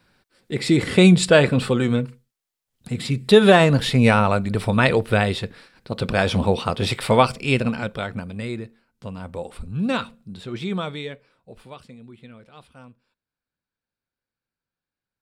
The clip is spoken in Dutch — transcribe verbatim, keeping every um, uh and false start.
Ik zie geen stijgend volume. Ik zie te weinig signalen die er voor mij op wijzen dat de prijs omhoog gaat. Dus ik verwacht eerder een uitbraak naar beneden dan naar boven. Nou, zo zie je maar weer. Op verwachtingen moet je nooit afgaan.